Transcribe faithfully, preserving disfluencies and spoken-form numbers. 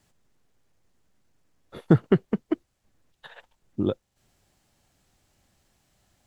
لا.